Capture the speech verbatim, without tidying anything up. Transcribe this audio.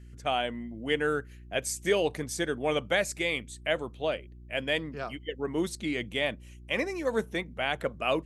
time winner. That's still considered one of the best games ever played. And then yeah. you get Rimouski again. Anything you ever think back about